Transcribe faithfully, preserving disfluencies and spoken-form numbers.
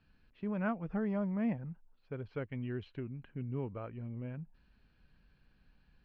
"She went out with her young man," said a second-year student who knew about young men.